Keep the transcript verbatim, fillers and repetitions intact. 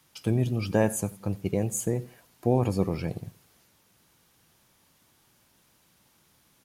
что мир нуждается в Конференции по разоружению.